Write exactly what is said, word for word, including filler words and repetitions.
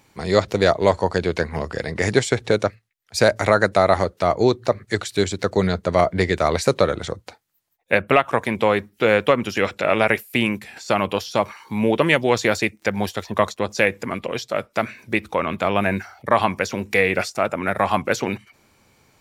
johtavia lohkoketjuteknologioiden kehitysyhtiöitä. Se rakentaa rahoittaa uutta, yksityisyyttä kunnioittavaa digitaalista todellisuutta. BlackRockin toi toimitusjohtaja Larry Fink sanoi tuossa muutamia vuosia sitten, muistaakseni kaksituhattaseitsemäntoista, että Bitcoin on tällainen rahanpesun keidas tai tämmöinen rahanpesun